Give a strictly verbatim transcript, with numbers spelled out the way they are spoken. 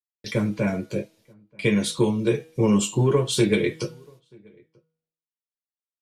il cantante, che nasconde un oscuro segreto.